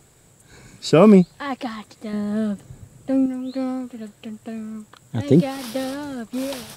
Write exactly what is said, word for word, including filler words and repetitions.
Show me. I got the dove. Dun, dun, dun, dun, dun, dun. I, I think. got dove, yeah.